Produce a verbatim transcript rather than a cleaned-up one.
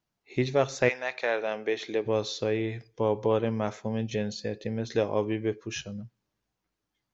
هیچوقت سعی نکردم بهش لباسایی با بار مفهوم جنسیتی مثل آبی بپوشونم